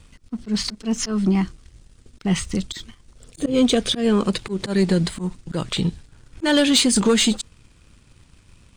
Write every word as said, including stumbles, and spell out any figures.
po prostu pracownia plastyczna. Zajęcia trwają od półtorej do dwóch godzin. Należy się zgłosić